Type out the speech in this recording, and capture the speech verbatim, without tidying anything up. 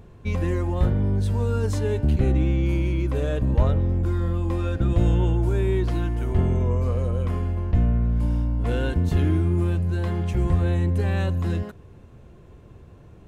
There once was a kitty that one girl would always adore. The two of them joined at the